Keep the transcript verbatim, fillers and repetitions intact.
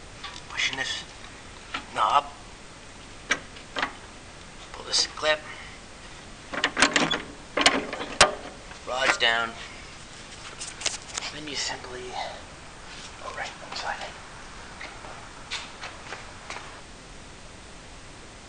This knob, pull this clip, rods down, then you simply, oh right, one side.